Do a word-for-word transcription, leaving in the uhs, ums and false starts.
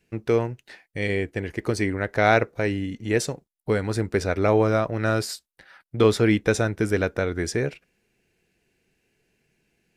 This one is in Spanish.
pronto, eh, tener que conseguir una carpa y, y eso. Podemos empezar la boda unas dos horitas antes del atardecer.